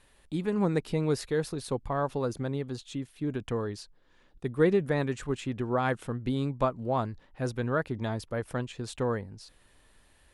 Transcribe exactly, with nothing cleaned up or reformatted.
Even when the king was scarcely so powerful as many of his chief feudatories, the great advantage which he derived from being but one has been recognized by French historians.